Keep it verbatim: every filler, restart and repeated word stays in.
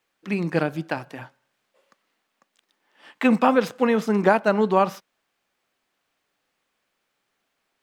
prin gravitatea. Când Pavel spune eu sunt gata, nu doar